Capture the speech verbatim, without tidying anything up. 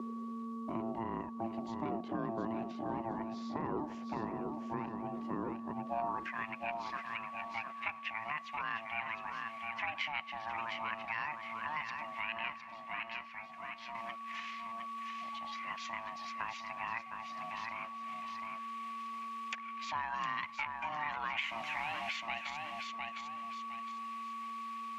So, uh, in Revelation three, speaks, speaks, speaks.